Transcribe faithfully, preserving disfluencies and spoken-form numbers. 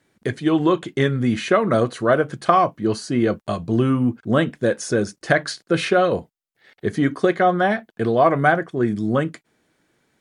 If you'll look in the show notes, right at the top, you'll see a, a blue link that says text the show. If you click on that, it'll automatically link